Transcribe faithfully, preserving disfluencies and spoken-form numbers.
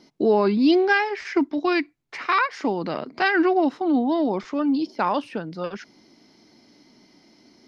我应该是不会插手的，但是如果父母问我说你想要选择